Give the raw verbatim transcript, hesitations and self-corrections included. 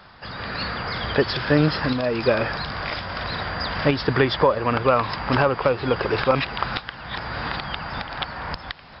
bits of things, and there you go. Here's the blue spotted one as well. We'll have a closer look at this one.